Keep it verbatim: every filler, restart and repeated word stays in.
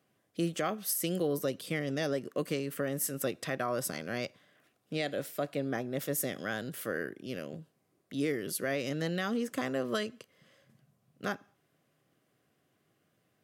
He drops singles like here and there. Like, okay, for instance, like Ty Dolla Sign, right? He had a fucking magnificent run for, you know, years, right? And then now he's kind of like not